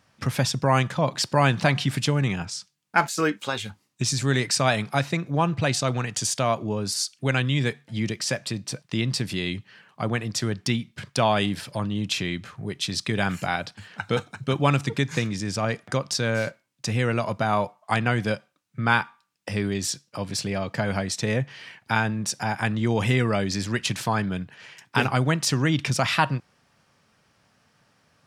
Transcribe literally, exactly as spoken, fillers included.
Professor Brian Cox. Brian, thank you for joining us. Absolute pleasure. This is really exciting. I think one place I wanted to start was when I knew that you'd accepted the interview, I went into a deep dive on YouTube, which is good and bad. But but one of the good things is I got to to hear a lot about, I know that Matt, who is obviously our co-host here, and uh, and your heroes is Richard Feynman. And yeah. I went to read because I hadn't